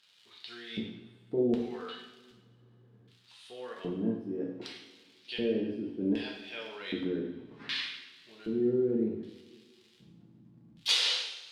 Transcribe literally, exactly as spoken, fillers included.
three, four, four of them. And that's it. Okay, okay, this is the next Hellraiser. Whenever you're ready.